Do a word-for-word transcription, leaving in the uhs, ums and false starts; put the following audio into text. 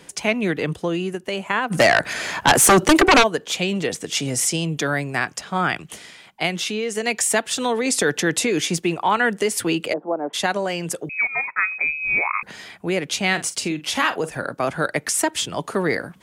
tenured employee that they have there. Uh, so think about all the changes that she has seen during that time. And she is an exceptional researcher, too. She's being honored this week as one of Chatelain's. We had a chance to chat with her about her exceptional career.